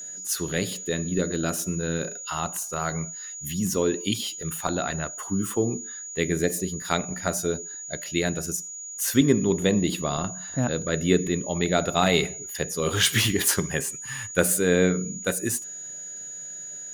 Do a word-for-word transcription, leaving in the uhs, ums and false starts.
zu Recht der niedergelassene Arzt sagen, wie soll ich im Falle einer Prüfung der gesetzlichen Krankenkasse erklären, dass es zwingend notwendig war, ja. äh, bei dir den Omega drei Fettsäurespiegel zu messen. Das, äh, das ist